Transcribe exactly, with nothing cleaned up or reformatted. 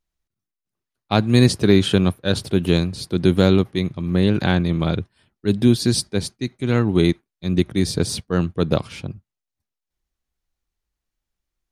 Administration of estrogens to developing a male animal reduces testicular weight and decreases sperm production.